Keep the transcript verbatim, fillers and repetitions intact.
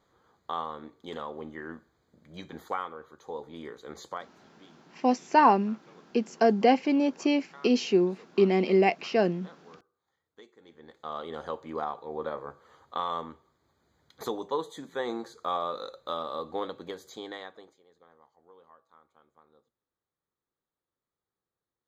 Um, you know, when you're you've been floundering for twelve years, and Spike T V. For some, it's a definitive issue in an election. They couldn't even, uh, you know, help you out or whatever. Um, so with those two things uh, uh, going up against T N A, I think T N A is going to have a really hard time trying to find another